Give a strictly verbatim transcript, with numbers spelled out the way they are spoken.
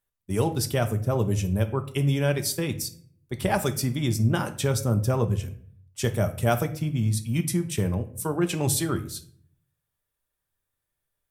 the oldest Catholic television network in the United States. But Catholic T V is not just on television. Check out Catholic T V's YouTube channel for original series.